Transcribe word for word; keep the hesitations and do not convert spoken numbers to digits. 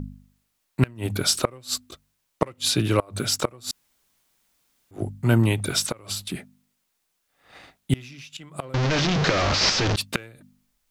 Nemějte starost. Proč si děláte starost? Nemějte starosti. Ježíš tím ale neříká, seďte